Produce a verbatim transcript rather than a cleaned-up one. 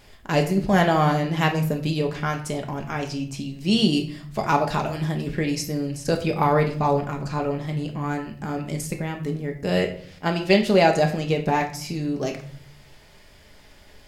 I do plan on having some video content on I G T V for Avocado and Honey pretty soon. So if you're already following Avocado and Honey on um, Instagram, then you're good. Um, eventually, I'll definitely get back to like